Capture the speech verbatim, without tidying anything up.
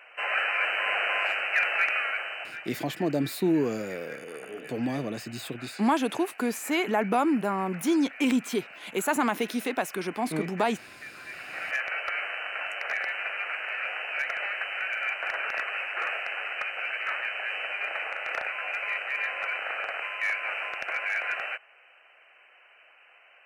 Et franchement, Damso, euh, pour moi, voilà, c'est dix sur dix. Moi, je trouve que c'est l'album d'un digne héritier. Et ça, ça m'a fait kiffer parce que je pense que mmh. Booba... Il...